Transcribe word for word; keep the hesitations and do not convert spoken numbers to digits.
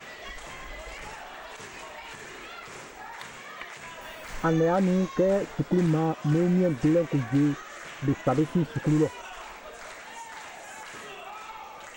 Aneani ke sukulu ma memien bilen kuji di sabesi sukulu.